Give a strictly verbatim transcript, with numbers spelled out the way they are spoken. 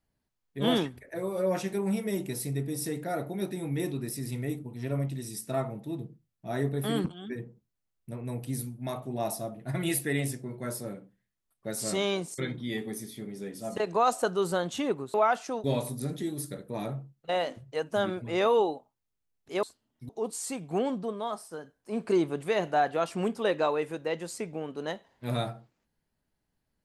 Eu achei, Hum, que- eu, eu achei que era um remake, assim, daí pensei, cara, como eu tenho medo desses remakes, porque geralmente eles estragam tudo, aí eu preferi não uhum. ver. Não, não quis macular, sabe? A minha experiência com, com essa, com essa Sim, sim. franquia, com esses filmes aí, sabe? Você gosta dos antigos? Eu acho, Gosto dos antigos, cara, claro. é, eu também, eu, eu, o segundo, nossa, incrível, de verdade. Eu acho muito legal o Evil Dead o segundo, né? Aham.